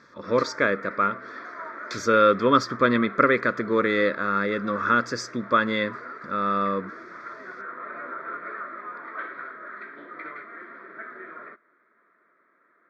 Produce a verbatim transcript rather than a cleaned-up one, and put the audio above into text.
horská etapa s dvoma stúpaniami prvej kategórie a jedno há cé stúpanie.